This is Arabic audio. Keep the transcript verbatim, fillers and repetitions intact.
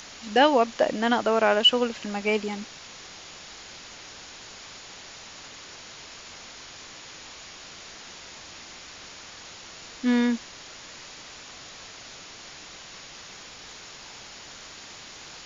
ده وابدأ ان انا ادور على شغل في المجال يعني. امم